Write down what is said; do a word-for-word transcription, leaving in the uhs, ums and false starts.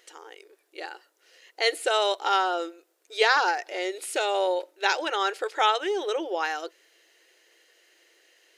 time. Yeah. And so, um, yeah. And so that went on for probably a little while.